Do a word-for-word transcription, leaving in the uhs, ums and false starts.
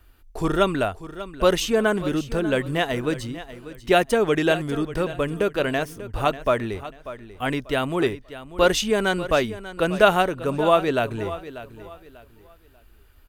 खुर्रमला पर्शियनांविरुद्ध लढण्याऐवजी त्याच्या वडिलांविरुद्ध बंड करण्यास भाग पाडले आणि त्यामुळे पर्शियनांपायी कंदाहार गमवावे लागले.